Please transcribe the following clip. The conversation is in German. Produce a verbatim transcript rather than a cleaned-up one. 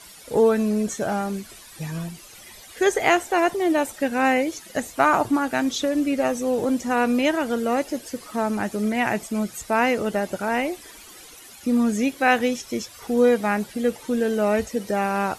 Und ähm, ja, fürs Erste hat mir das gereicht. Es war auch mal ganz schön, wieder so unter mehrere Leute zu kommen, also mehr als nur zwei oder drei. Die Musik war richtig cool, waren viele coole Leute da